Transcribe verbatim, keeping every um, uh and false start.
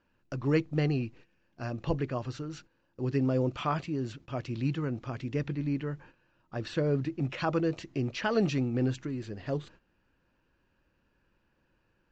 a great many um, public offices within my own party as party leader and party deputy leader. I've served in cabinet in challenging ministries in health,